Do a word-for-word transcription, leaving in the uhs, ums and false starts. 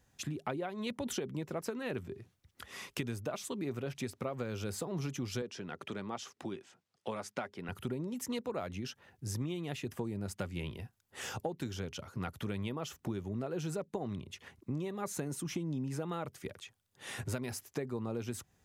a ja niepotrzebnie tracę nerwy. Kiedy zdasz sobie wreszcie sprawę, że są w życiu rzeczy, na które masz wpływ oraz takie, na które nic nie poradzisz, zmienia się twoje nastawienie. O tych rzeczach, na które nie masz wpływu, należy zapomnieć. Nie ma sensu się nimi zamartwiać. Zamiast tego należy